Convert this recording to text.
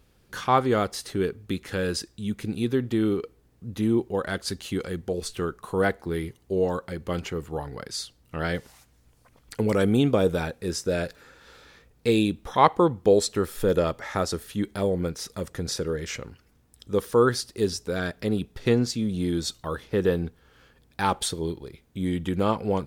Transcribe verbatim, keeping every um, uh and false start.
caveats to it because you can either do do or execute a bolster correctly or a bunch of wrong ways. All right. And what I mean by that is that a proper bolster fit up has a few elements of consideration. The first is that any pins you use are hidden absolutely. You do not want